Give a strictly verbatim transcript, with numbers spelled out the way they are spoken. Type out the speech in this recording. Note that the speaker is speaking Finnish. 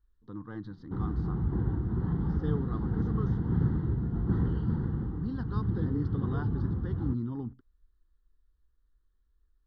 Rangersin kanssa. Seuraava kysymys. Millä kapteenin istulla lähtisit Pekingin olympi...